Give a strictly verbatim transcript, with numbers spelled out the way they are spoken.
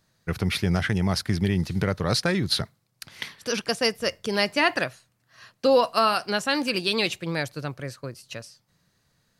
в том числе ношение масок и измерение температуры, остаются. Что же касается кинотеатров, то э, на самом деле я не очень понимаю, что там происходит сейчас.